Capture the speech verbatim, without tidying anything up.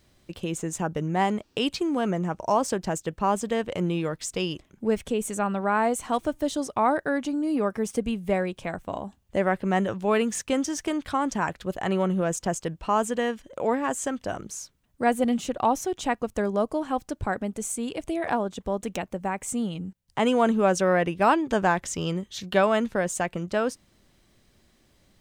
The cases have been men. eighteen women have also tested positive in New York State. With cases on the rise, health officials are urging New Yorkers to be very careful. They recommend avoiding skin-to-skin contact with anyone who has tested positive or has symptoms. Residents should also check with their local health department to see if they are eligible to get the vaccine. Anyone who has already gotten the vaccine should go in for a second dose.